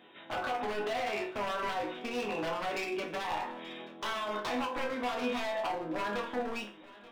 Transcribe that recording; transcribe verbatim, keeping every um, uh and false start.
a couple of days, so I'm like, fiend, I'm ready to get back. Um, I hope everybody had a wonderful week.